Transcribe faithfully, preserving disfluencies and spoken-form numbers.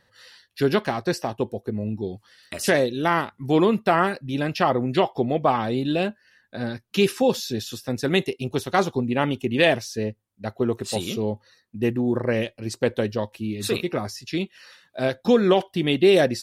che ho giocato è stato Pokémon Go, eh sì. cioè la volontà di lanciare un gioco mobile eh, che fosse sostanzialmente, in questo caso con dinamiche diverse da quello che sì. posso dedurre rispetto ai giochi, ai sì. giochi classici, eh, con l'ottima idea di